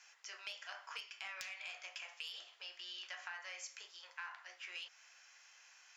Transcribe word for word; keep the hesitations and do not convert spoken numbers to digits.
to make a quick errand at the cafe. Maybe the father is picking up a drink.